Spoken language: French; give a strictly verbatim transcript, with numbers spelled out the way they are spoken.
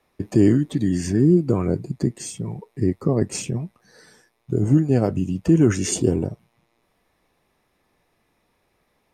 Il a été utilisé dans la détection et correction de vulnérabilités logicielles.